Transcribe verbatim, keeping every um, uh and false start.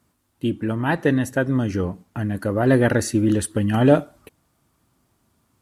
Diplomat en Estat Major en acabar la Guerra Civil espanyola.